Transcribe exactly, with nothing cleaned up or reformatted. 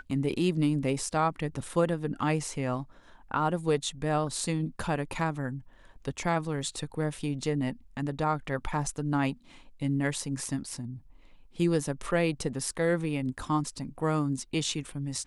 In the evening they stopped at the foot of an ice hill, out of which Bell soon cut a cavern. The travelers took refuge in it, and the doctor passed the night in nursing Simpson. He was a prey to the scurvy, and constant groans issued from his